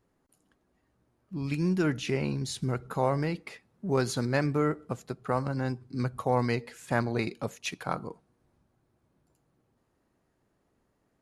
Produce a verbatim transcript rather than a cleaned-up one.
Leander James McCormick was a member of the prominent McCormick family of Chicago.